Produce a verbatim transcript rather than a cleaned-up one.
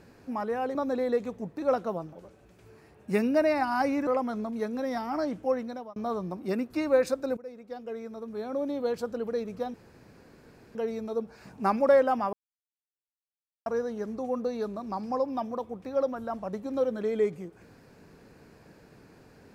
മലയാളി എന്ന നിലയിലേക്ക് കുട്ടികളൊക്കെ വന്നത് എങ്ങനെ ആയിരിക്കണമെന്നും എങ്ങനെയാണ് ഇപ്പോൾ ഇങ്ങനെ വന്നതെന്നും എനിക്ക് ഈ വേഷത്തിൽ ഇവിടെ ഇരിക്കാൻ കഴിയുന്നതും വേണുവിന് ഈ വേഷത്തിൽ ഇവിടെ ഇരിക്കാൻ കഴിയുന്നതും നമ്മുടെ എല്ലാം അറിയത് എന്തുകൊണ്ട് എന്ന് നമ്മളും നമ്മുടെ കുട്ടികളുമെല്ലാം പഠിക്കുന്ന ഒരു നിലയിലേക്ക്